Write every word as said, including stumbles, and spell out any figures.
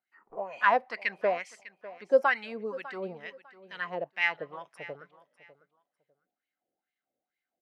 I have to confess, because I knew we were doing it, and I had a bag of lots of them,